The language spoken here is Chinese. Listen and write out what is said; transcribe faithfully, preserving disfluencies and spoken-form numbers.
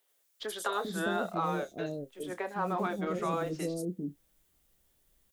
就是当时呃，就是跟他们会比如说一起